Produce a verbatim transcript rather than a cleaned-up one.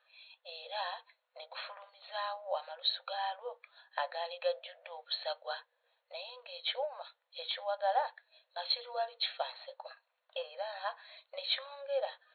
era ne gufulumizaawo amalusu gaalwo agaali gajjudde obusagwa naye ng'ekyuma ekiwagala nga kiri wali kifanseko era ne kyongera